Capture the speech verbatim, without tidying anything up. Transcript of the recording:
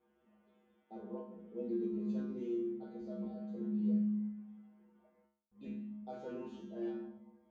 wanda daga can ne aka samu a Turkiya duk asalinsu ɗaya.